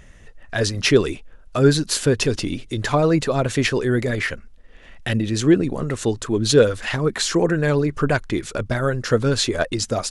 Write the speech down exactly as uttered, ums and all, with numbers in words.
as in Chile, owes its fertility entirely to artificial irrigation, and it is really wonderful to observe how extraordinarily productive a barren traversia is thus